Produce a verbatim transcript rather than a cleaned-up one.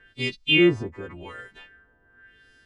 It is a good word.